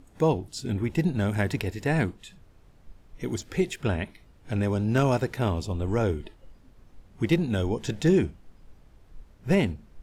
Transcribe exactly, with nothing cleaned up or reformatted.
bolts and we didn't know how to get it out. It was pitch black and there were no other cars on the road. We didn't know what to do. Then